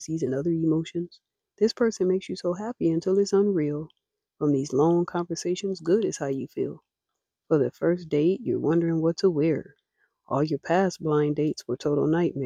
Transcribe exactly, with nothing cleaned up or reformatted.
fantasies and other emotions. This person makes you so happy until it's unreal. From these long conversations, good is how you feel. For the first date, you're wondering what to wear. All your past blind dates were total nightmares.